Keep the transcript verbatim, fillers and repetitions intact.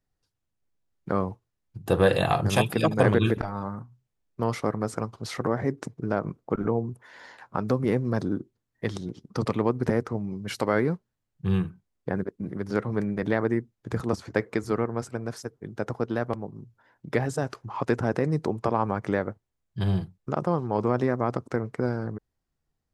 اه. انت بقى يعني مش عارف ممكن ليه اكتر من نقابل غير. بتاع اتناشر مثلا خمستاشر واحد، لا كلهم عندهم يا اما ال- التطلبات بتاعتهم مش طبيعية. امم. يعني بت- بالنسبة لهم إن اللعبة دي بتخلص في تكة زرار مثلا، نفس أنت تاخد لعبة م- جاهزة تقوم حاططها تاني تقوم طالعة معاك لعبة. امم. لا طبعا الموضوع ليه أبعاد أكتر من كده